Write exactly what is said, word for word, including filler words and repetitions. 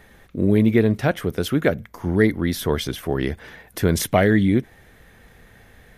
When you get in touch with us, we've got great resources for you to inspire you.